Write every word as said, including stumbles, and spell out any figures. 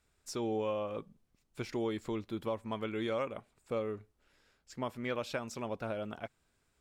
så uh, förstår ju fullt ut varför man väljer att göra det. För ska man förmedla känslan av att det här är en